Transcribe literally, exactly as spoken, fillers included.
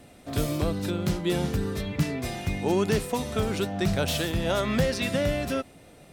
Te moque bien, au défaut que je t'ai caché à mes idées de